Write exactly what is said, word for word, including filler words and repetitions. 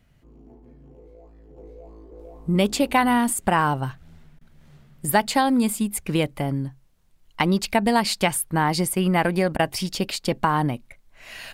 Nečekaná zpráva. Začal měsíc květen. Anička byla šťastná, že se jí narodil bratříček Štěpánek.